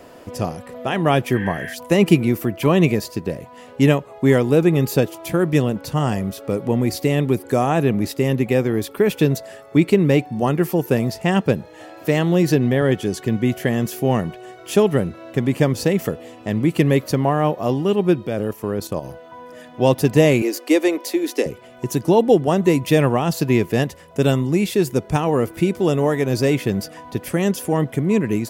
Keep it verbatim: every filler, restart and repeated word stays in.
Talk. I'm Roger Marsh, thanking you for joining us today. You know, we are living in such turbulent times, but when we stand with God and we stand together as Christians, we can make wonderful things happen. Families and marriages can be transformed. Children can become safer, and we can make tomorrow a little bit better for us all. Well, today is Giving Tuesday. It's a global one-day generosity event that unleashes the power of people and organizations to transform communities